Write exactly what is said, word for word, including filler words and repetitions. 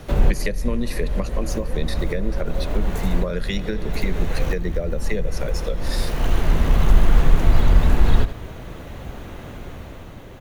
Bis jetzt noch nicht, vielleicht macht man es noch, wer intelligent halt irgendwie mal regelt, okay, wo kriegt der legal das her, das heißt,